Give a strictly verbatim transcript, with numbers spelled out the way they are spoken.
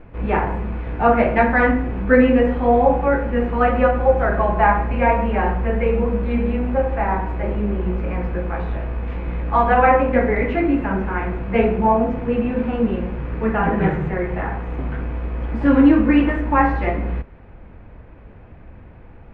Yes. Okay, now friends, bringing this whole for this whole idea full circle back to the idea that they will give you the facts that you need to answer the question. Although I think they're very tricky sometimes, they won't leave you hanging without the necessary facts. So when you read this question,